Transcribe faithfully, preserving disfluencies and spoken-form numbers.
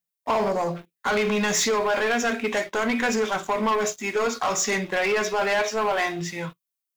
Obra: eliminació barreres arquitectòniques i reforma bastidors al Centre I A S Balears de València.